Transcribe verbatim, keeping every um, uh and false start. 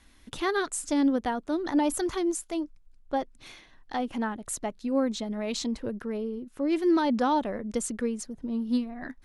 cannot stand without them, and I sometimes think, but I cannot expect your generation to agree, for even my daughter disagrees with me here.